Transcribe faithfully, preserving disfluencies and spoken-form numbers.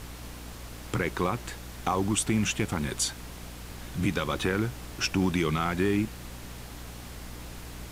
Preklad Augustín Štefanec. Vydavateľ Štúdio Nádej